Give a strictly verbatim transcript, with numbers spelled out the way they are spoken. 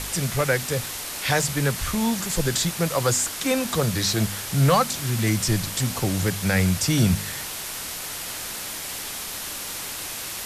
product has been approved for the treatment of a skin condition not related to COVID nineteen.